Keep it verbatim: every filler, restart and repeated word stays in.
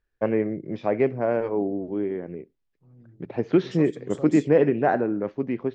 يعني مش عاجبها، ويعني ما ما تحسوش شفتش المفروض المسلسل. يتنقل النقله اللي المفروض يخش